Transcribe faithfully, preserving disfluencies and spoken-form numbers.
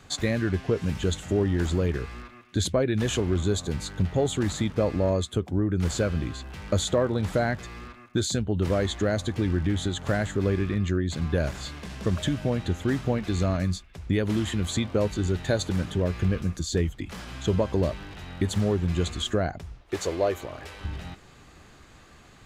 standard equipment just four years later. Despite initial resistance, compulsory seatbelt laws took root in the seventies. A startling fact? This simple device drastically reduces crash-related injuries and deaths. From two-point to three-point designs, the evolution of seatbelts is a testament to our commitment to safety. So buckle up. It's more than just a strap. It's a lifeline.